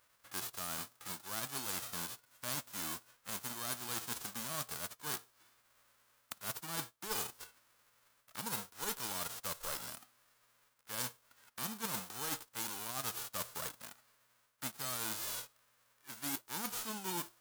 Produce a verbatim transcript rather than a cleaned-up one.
this time. Congratulations, thank you, and congratulations to Bianca. That's great. That's my build. I'm going to break a lot of stuff right now, okay? I'm going to break a lot of stuff right now because the absolute